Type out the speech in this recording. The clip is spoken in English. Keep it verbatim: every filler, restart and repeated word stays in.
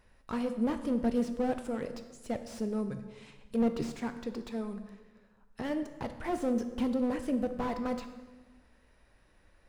"I have nothing but his word for it," said Sir Norman, in a distracted tone, "and at present can do nothing but bide my time."